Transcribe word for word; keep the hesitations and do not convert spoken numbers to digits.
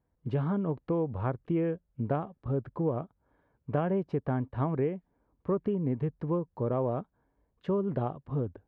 ᱡᱟᱦᱟᱱ ᱚᱠᱛᱚ ᱵᱷᱟᱨᱚᱛᱤᱭᱚ ᱫᱟᱜᱼᱯᱷᱟᱹᱫᱽ ᱠᱚᱣᱟᱜ ᱫᱟᱲᱮ ᱪᱮᱛᱟᱱ ᱴᱷᱟᱣ ᱨᱮ ᱯᱨᱚᱛᱤᱱᱤᱫᱷᱤᱛᱵ ᱠᱚᱨᱟᱣᱼᱟ ᱾ ᱪᱚᱞ ᱫᱟᱜ ᱯᱷᱟᱹᱫᱽ